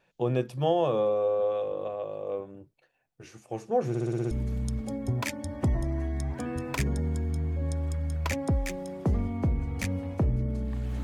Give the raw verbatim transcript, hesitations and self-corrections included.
Honnêtement, euh, je, franchement, je,